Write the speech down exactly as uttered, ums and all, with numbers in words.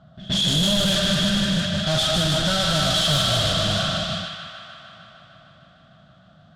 Signore, ascoltava la sua parola.